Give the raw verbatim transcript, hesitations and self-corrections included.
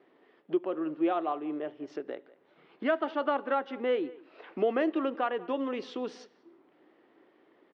după rânduiala lui Melchisedec. Iată așadar, dragii mei, momentul în care Domnul Iisus